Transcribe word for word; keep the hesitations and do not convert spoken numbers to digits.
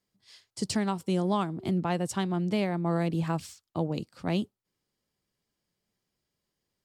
to turn off the alarm. And by the time I'm there, I'm already half awake, right?